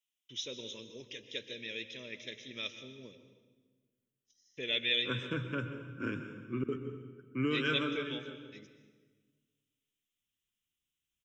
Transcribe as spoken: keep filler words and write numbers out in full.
Tout ça dans un gros quatre-quatre américain avec la clim à fond. C'est l'Amérique. le, le rêve Exactement. américain.